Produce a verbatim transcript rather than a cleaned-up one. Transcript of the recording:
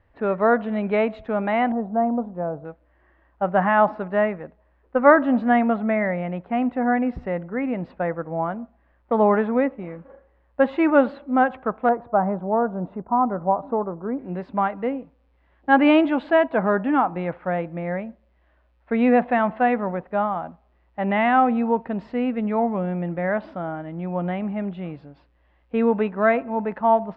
to a virgin engaged to a man whose name was Joseph, of the house of David. The virgin's name was Mary, and he came to her and he said, "Greetings, favored one, the Lord is with you." But she was much perplexed by his words, and she pondered what sort of greeting this might be. Now the angel said to her, "Do not be afraid, Mary, for you have found favor with God. And now you will conceive in your womb and bear a son, and you will name him Jesus. He will be great and will be called the